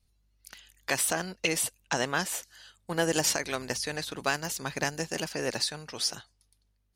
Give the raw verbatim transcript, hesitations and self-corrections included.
Kazán es, además, una de las aglomeraciones urbanas más grandes de la Federación Rusa.